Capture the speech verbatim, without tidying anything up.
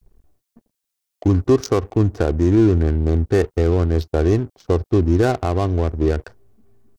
Kultur sorkuntza dirudunen menpe egon ez dadin sortu dira abangoardiak.